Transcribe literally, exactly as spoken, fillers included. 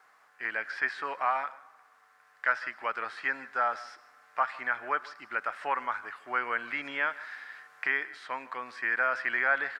el acceso a casi cuatrocientas páginas web y plataformas de juego en línea que son consideradas ilegales